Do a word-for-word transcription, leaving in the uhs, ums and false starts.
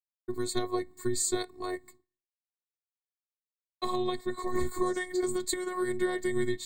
servers have like preset like oh like record recordings as the two that were interacting with each